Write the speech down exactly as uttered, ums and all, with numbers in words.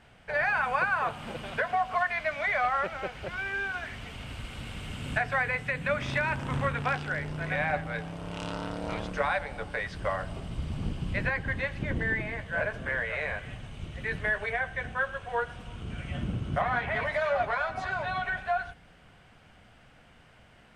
Yeah, wow. They're more coordinated than we are. That's right, they said no shots before the bus race. Yeah, but who's driving the pace car? Is that Kradinsky or Mary Ann? That is Mary Ann. It is Mary. We have confirmed reports. All right, here we go. Round two.